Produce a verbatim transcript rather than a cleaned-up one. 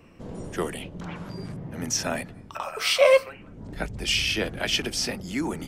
Jordy, I'm inside. Oh, shit! Cut the shit. I should have sent you an